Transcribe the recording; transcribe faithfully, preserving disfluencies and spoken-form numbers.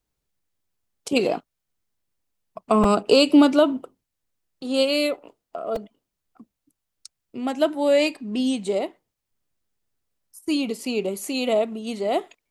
ठीक है। अ, एक मतलब ये अ, मतलब वो एक बीज है। सीड सीड है, सीड है, बीज है।